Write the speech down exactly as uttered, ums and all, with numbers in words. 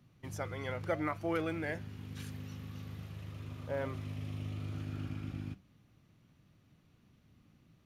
in something, and I've got enough oil in there. Um,